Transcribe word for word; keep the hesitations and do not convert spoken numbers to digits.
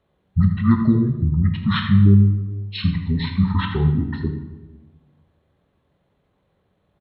Mitwirkung und Mitbestimmung sind positive Standortfaktoren.